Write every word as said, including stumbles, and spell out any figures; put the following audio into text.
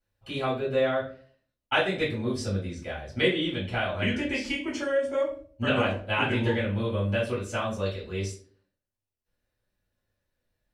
how good they are. I think they can move some of these guys. Maybe even Kyle Hendricks. Do you think they keep Contreras, though? No, no, I, I think they're going to move him. That's what it sounds like, at least.